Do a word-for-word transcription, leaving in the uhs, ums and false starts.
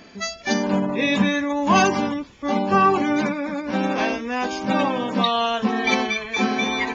If it wasn't for powder and that straw